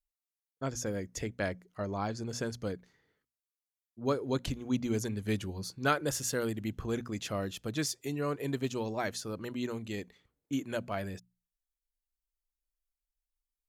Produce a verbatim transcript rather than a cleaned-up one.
not to say like take back our lives in a sense, but what what can we do as individuals? Not necessarily to be politically charged, but just in your own individual life, so that maybe you don't get eaten up by this.